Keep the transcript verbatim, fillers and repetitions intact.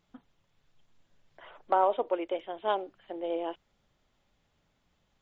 Ba, oso polita izan zen, jende